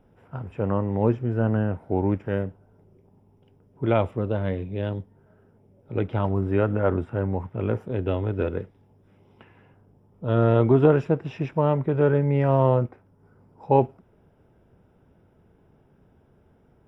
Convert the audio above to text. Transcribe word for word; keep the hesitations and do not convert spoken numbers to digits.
همچنان موج میزنه. خروج پول افراد حقیقی هم حالا کم و زیاد در روزهای مختلف ادامه داره. گزارشات شش ماه هم که داره میاد، خب